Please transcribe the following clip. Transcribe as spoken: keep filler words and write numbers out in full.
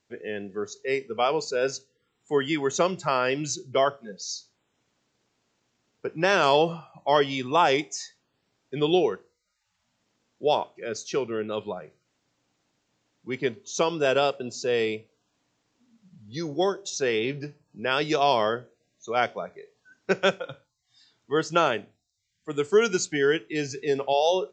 in verse eight, the Bible says, "For ye were sometimes darkness, but now are ye light in the Lord. Walk as children of light." We can sum that up and say, you weren't saved, now you are, so act like it. Verse nine, "For the fruit of the Spirit is in all